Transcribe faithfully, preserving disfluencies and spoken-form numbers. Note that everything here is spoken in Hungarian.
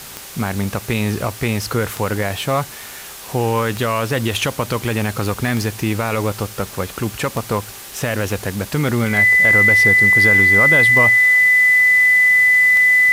mármint a pénz, a pénz körforgása, hogy az egyes csapatok, legyenek azok nemzeti, válogatottak vagy klubcsapatok, szervezetekbe tömörülnek, erről beszéltünk az előző adásban,